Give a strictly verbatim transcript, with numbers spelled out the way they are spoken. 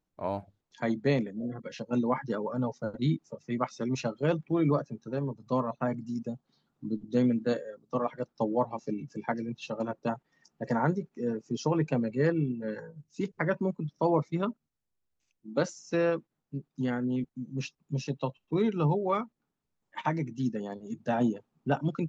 اه. هيبان لان انا هبقى شغال لوحدي او انا وفريق، ففي بحث علمي شغال طول الوقت. انت دايما بتدور على حاجه جديده، بت- دايما دا بتدور على حاجات تطورها في ال- في الحاجه اللي انت شغالها بتاع. لكن عندك آه، في شغل كمجال آه، في حاجات ممكن تتطور فيها، بس آه، يعني مش مش التطوير اللي هو حاجه جديده يعني ابداعيه، لا، ممكن